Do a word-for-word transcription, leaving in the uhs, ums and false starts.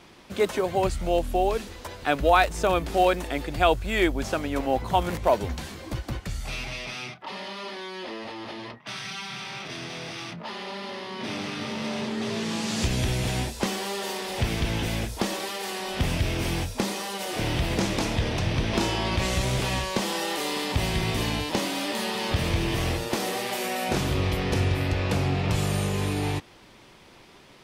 Get your horse more forward and why it's so important and can help you with some of your more common problems.